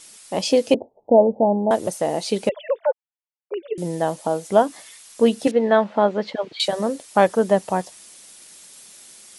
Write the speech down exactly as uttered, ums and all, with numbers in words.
Ya şirket çalışanlar mesela şirket iki binden fazla. Bu iki binden fazla çalışanın farklı departman